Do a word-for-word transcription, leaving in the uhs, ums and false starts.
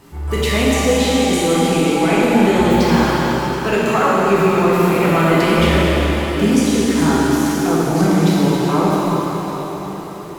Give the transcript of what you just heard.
The train station is located right in the middle of town, but a car will give you more freedom on the danger. These two comes are born into a powerful